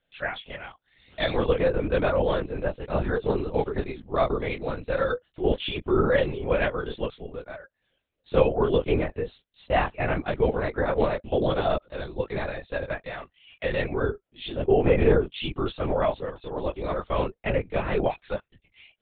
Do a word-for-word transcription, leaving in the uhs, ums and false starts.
trash came out. And we're looking at them, the metal ones, and that's like, oh, here's one over here, these Rubbermaid ones that are a little cheaper and whatever, just looks a little bit better. So we're looking at this stack, and I'm, I go over and I grab one, I pull one up, and I'm looking at it, I set it back down. And then we're, she's like, well, maybe they're cheaper somewhere else. So we're looking on her phone, and a guy walks up